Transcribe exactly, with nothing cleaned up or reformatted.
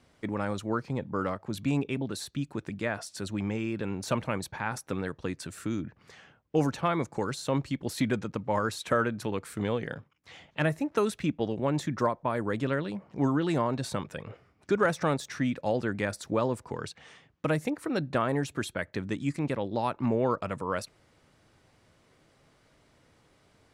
when I was working at Burdock was being able to speak with the guests as we made and sometimes passed them their plates of food. Over time, of course, some people seated at the bar started to look familiar. And I think those people, the ones who dropped by regularly, were really onto something. Good restaurants treat all their guests well, of course, but I think from the diner's perspective that you can get a lot more out of a restaurant.